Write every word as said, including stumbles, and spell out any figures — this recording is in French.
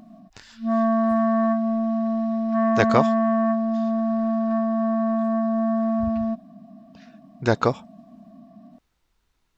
D'accord. D'accord.